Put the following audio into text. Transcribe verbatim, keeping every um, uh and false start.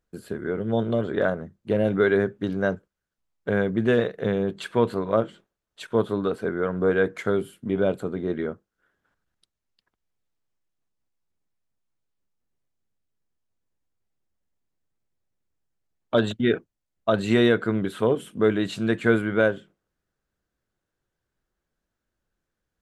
seviyorum. Onlar yani genel böyle hep bilinen. Ee, bir de e, Chipotle var. Chipotle da seviyorum. Böyle köz biber tadı geliyor. Acıya, acıya yakın bir sos. Böyle içinde köz biber.